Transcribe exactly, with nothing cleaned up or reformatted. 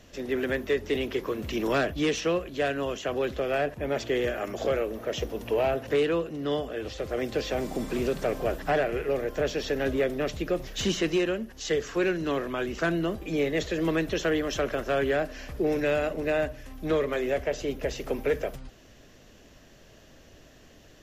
Indiscutiblemente tienen que continuar y eso ya no se ha vuelto a dar, además que a lo mejor algún caso puntual, pero no, los tratamientos se han cumplido tal cual. Ahora, los retrasos en el diagnóstico sí se dieron, se fueron normalizando y en estos momentos habíamos alcanzado ya una, una normalidad casi, casi completa.